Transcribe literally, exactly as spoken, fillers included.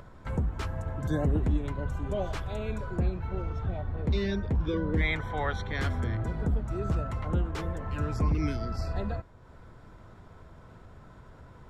Never eating Garcia. Bro, and Rainforest Cafe. And the Rainforest Cafe. What the fuck is that? I've never been there. Arizona Mills. And